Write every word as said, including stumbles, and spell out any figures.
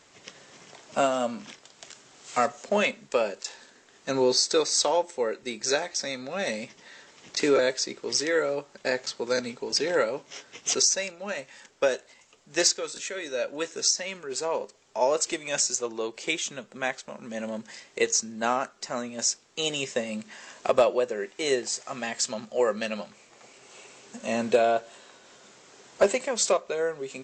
um, our point, but, and we'll still solve for it the exact same way. two x equals zero, x will then equal zero. It's the same way, but this goes to show you that with the same result, all it's giving us is the location of the maximum and minimum. It's not telling us anything about whether it is a maximum or a minimum. And uh, I think I'll stop there and we can